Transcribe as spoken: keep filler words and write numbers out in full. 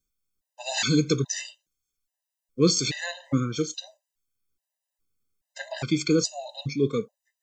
انت كنت بص في انا شفت خفيف كده اسمه لوك اب